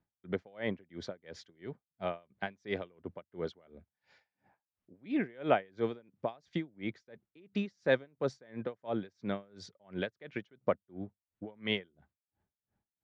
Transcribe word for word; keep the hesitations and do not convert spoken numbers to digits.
before I introduce our guest to you um, and say hello to Pattu as well. We realized over the past few weeks that eighty-seven percent of our listeners on Let's Get Rich with Pattu were male.